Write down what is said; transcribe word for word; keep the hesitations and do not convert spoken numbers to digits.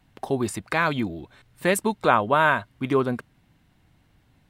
โควิด สิบเก้า อยู่ Facebook กล่าวว่าวิดีโอดัง